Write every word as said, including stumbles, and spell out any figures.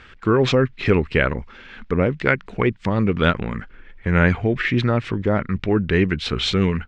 Girls are kittle cattle, but I've got quite fond of that one, and I hope she's not forgotten poor David so soon.